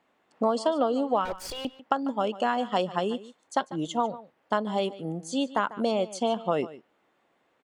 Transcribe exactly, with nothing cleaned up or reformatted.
外甥女話知濱海街係喺鰂魚涌，但係唔知搭咩車去